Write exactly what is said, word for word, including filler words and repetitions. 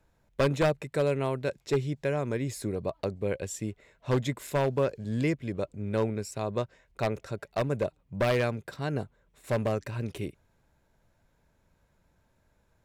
ꯄꯟꯖꯥꯕꯀꯤ ꯀꯂꯅꯥꯎꯔꯗ ꯆꯍꯤ ꯇꯔꯥꯃꯔꯤ ꯁꯨꯔꯕ ꯑꯛꯕꯔ ꯑꯁꯤ ꯍꯧꯖꯤꯛ ꯐꯥꯎꯕ ꯂꯦꯞꯂꯤꯕ ꯅꯧꯅ ꯁꯥꯕ ꯀꯥꯡꯊꯛ ꯑꯃꯗ ꯕꯥꯏꯔꯝ ꯈꯥꯟꯅ ꯐꯝꯕꯥꯜ ꯀꯥꯍꯟꯈꯤ꯫